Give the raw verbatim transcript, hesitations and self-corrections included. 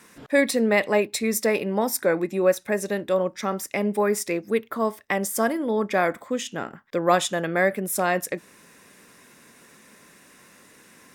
Putin met late Tuesday in Moscow with U S President Donald Trump's envoy Steve Witkoff and son-in-law Jared Kushner. The Russian and American sides agreed